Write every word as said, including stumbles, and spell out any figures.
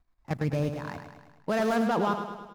Everyday guy. What I love about walk